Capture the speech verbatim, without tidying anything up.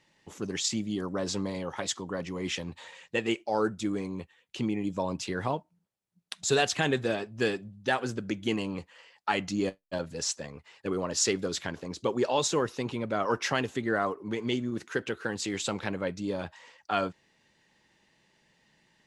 for their C V or resume or high school graduation, that they are doing community volunteer help. So that's kind of the, the, that was the beginning idea of this thing, that we want to save those kind of things. But we also are thinking about, or trying to figure out, maybe with cryptocurrency or some kind of idea of